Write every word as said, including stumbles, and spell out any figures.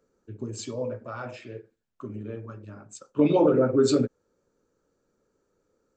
coesione, pace, come dire, uguaglianza. Promuovere la coesione